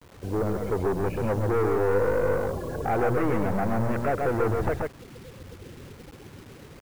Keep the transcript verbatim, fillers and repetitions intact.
مش نبذوه على بينه، معناه نقاط اللي